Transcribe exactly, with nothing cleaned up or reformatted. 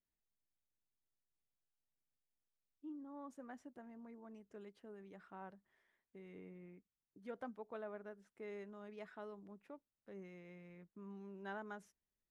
Y no, se me hace también muy bonito el hecho de viajar. Eh, yo tampoco, la verdad es que no he viajado mucho, eh, mm, nada más